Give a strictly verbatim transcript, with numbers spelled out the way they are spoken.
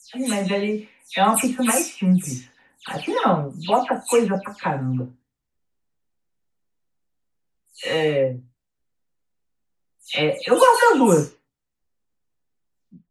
Sim, mas aí é uma pizza mais simples. Aqui não, bota coisa pra caramba. É, é, eu gosto das duas.